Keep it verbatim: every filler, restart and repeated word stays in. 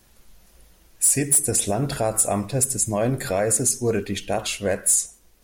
Sitz des Landratsamtes des neuen Kreises wurde die Stadt Schwedt.